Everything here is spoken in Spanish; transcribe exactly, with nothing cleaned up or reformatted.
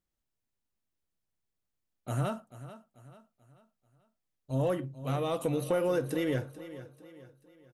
Ajá. Ajá. Ajá. Ajá. Ajá. Oh, va, va, como un juego de trivia.